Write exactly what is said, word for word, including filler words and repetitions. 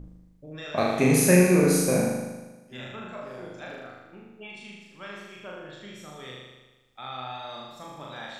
Akdeniz sayılıyor orası da. Yeah.